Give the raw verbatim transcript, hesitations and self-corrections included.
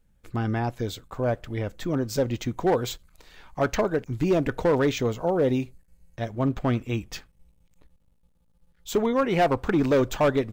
If my math is correct, we have two hundred seventy-two cores. Our target V M to core ratio is already at one point eight. So we already have a pretty low target